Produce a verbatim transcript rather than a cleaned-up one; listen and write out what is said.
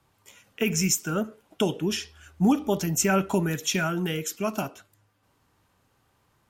Există, totuși, mult potențial comercial neexploatat.